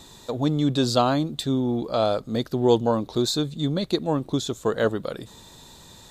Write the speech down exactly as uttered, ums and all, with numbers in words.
When you design to uh, make the world more inclusive, you make it more inclusive for everybody.